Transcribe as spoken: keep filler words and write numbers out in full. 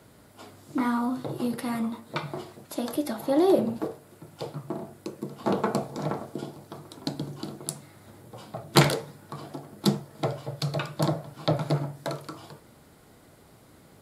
Now you can take it off your loom.